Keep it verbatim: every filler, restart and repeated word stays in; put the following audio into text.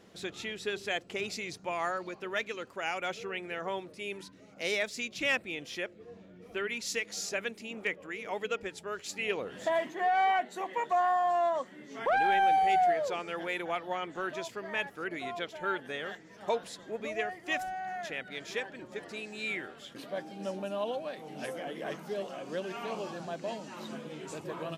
Massachusetts at Casey's Bar with the regular crowd ushering their home team's A F C Championship thirty-six seventeen victory over the Pittsburgh Steelers. Patriots, Super Bowl! The New England Patriots on their way to what Ron Burgess from Medford, who you just heard there, hopes will be their fifth championship in fifteen years. Expecting them to win all the way. I, I, I feel, I really feel it in my bones that they're going to